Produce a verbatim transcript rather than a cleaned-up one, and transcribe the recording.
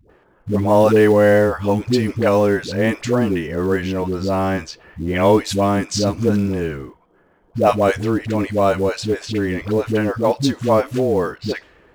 From holiday wear, home team colors, and trendy original designs, you can always find something new. Stop by three twenty-five West fifth Street in Clifton or call two five four, six